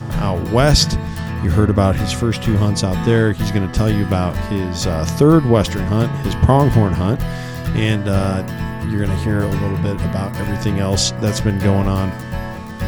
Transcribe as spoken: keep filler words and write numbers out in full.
out west. You heard about his first two hunts out there. He's going to tell you about his uh, third western hunt, his pronghorn hunt, and uh, you're going to hear a little bit about everything else that's been going on